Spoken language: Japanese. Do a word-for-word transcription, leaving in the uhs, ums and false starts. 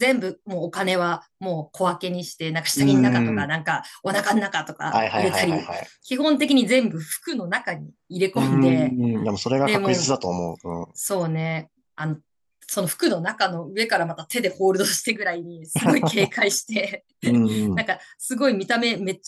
全部もうお金はもう小分けにして、なんか下着の中とか、なんかお腹の中とか入れたり、基本的に全部服の中に入れ込んで、うん、でもそれが確実だと思う。うん、そうね。あの、その服の中の上からまた手でホールドしてぐらいにすごい警戒して、うん、なんかすごい見た目めっち